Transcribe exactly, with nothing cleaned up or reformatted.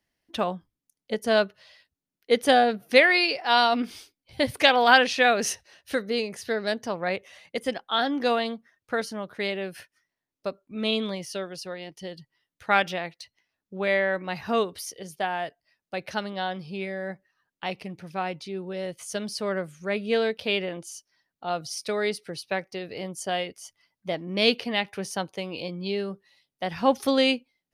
Tall. It's a it's a very, um it's got a lot of shows for being experimental, right? It's an ongoing personal creative, but mainly service-oriented project where my hopes is that by coming on here, I can provide you with some sort of regular cadence of stories, perspective, insights that may connect with something in you that hopefully